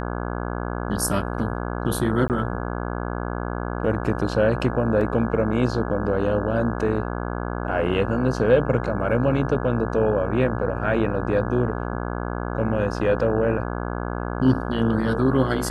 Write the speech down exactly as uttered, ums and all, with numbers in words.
Exacto, eso sí es verdad. Porque tú sabes que cuando hay compromiso, cuando hay aguante, ahí es donde se ve, porque amar es bonito cuando todo va bien, pero ay, en los días duros, como decía tu abuela. Mm, En los días duros ahí